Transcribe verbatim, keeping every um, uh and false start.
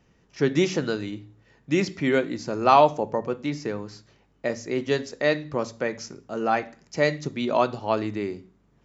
Traditionally, this period is allowed for property sales, as agents and prospects alike tend to be on holiday.